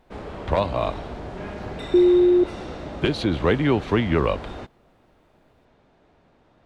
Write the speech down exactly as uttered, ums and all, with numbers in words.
Praha. This is Radio Free Europe.